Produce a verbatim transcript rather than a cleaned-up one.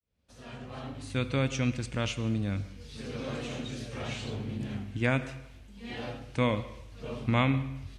Все то, о чем ты спрашивал меня. Все то, о чем ты спрашивал меня. Яд, Яд. То, то. Мам,